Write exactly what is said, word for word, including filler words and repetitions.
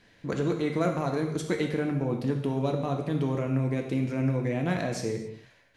जब वो एक बार भागते हैं उसको एक रन बोलते हैं, जब दो बार भागते हैं दो रन हो गया, तीन रन हो गया, है ना, ऐसे।